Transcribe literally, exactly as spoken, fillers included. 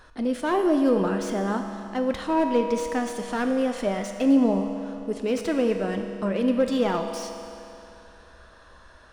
And if I were you, Marcella, I would hardly discuss the family affairs anymore with Mister Rayburn or anybody else.